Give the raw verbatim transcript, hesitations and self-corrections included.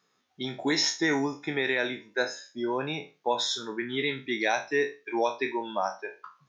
In queste ultime realizzazioni possono venire impiegate ruote gommate.